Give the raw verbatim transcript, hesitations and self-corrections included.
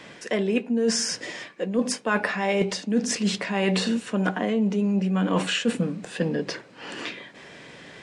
Erlebnis, Nutzbarkeit, Nützlichkeit von allen Dingen, die man auf Schiffen findet.